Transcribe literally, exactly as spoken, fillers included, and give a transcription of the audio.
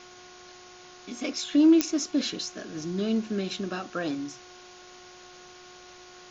It's extremely suspicious that there's no information about brains.